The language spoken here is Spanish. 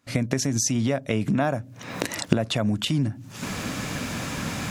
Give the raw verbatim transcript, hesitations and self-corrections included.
gente sencilla e ignara, la chamuchina.